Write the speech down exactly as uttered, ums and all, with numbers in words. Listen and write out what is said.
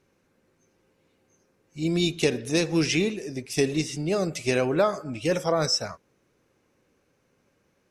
Imi yekker-d d agujil deg tallit-nni n tegrawla mgal Fransa.